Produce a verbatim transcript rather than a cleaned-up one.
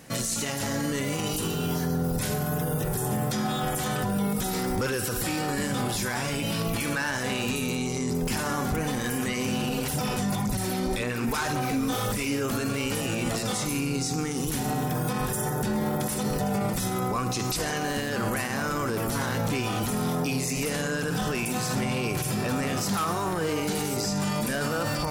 Understand me, but if the feeling was right, you might comprehend me. And why do you feel the need to tease me? Won't you turn it around? It might be easier to please me. And there's always another point.